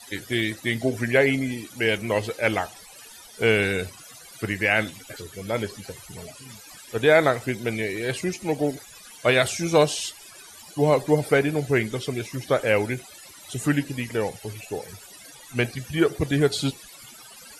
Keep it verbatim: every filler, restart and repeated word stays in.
det, det, det er en god film. Jeg er enig med, at den også er lang. Øh, fordi det er, altså, den er næsten tre timer lang. Så det er en lang film, men jeg, jeg synes, den var god. Og jeg synes også, du har, du har fat i nogle pointer, som jeg synes, der er ærgerligt. Selvfølgelig kan de ikke lave om på historien. Men de bliver på det her tidspunkt